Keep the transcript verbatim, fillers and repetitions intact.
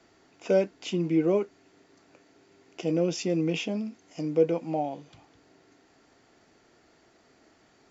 Third Chin Bee Road Canossian Mission and Bedok Mall